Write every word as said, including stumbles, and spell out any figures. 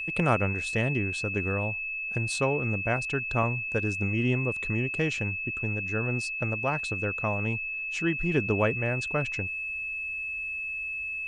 "I cannot understand you," said the girl, and so in the bastard tongue that is the medium of communication between the Germans and the blacks of their colony, she repeated the white man's question.